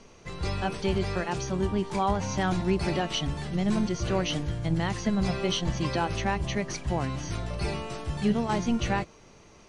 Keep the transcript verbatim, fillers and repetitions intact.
Updated for absolutely flawless sound reproduction, minimum distortion, and maximum efficiency. Track Tricks ports. Utilizing track